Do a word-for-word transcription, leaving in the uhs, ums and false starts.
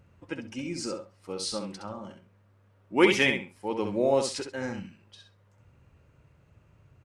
up at Giza for some time, waiting for the wars to end.